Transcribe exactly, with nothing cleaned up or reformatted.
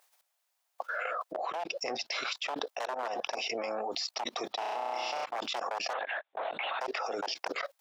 Үхрийг эмтгэгчүүд ариун амьтан хэмээн үздэг төдий мужийн хуулиар хайг хориглодог.